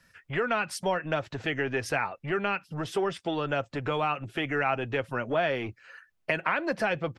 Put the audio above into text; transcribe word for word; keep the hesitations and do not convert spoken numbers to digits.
you're not smart enough to figure this out. You're not resourceful enough to go out and figure out a different way. And I'm the type of